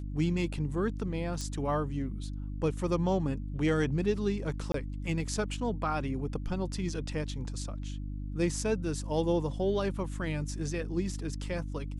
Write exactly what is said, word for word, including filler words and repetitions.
We may convert the mass to our views, but for the moment we are admittedly a clique, an exceptional body with the penalties attaching to such. They said this although the whole life of France is at least as Catholic